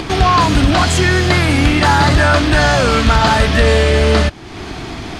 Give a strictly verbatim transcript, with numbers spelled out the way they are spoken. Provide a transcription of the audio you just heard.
Want and what you need, I don't know, my dear.